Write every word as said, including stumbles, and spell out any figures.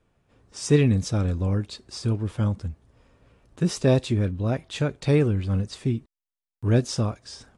sitting inside a large silver fountain. This statue had black Chuck Taylors on its feet, red socks,